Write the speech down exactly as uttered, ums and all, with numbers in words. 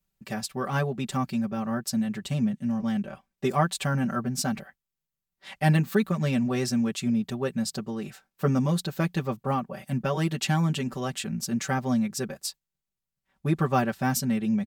podcast where I will be talking about arts and entertainment in Orlando, the arts turn an urban center, and infrequently in ways in which you need to witness to believe, from the most effective of Broadway and ballet to challenging collections and traveling exhibits. We provide a fascinating mix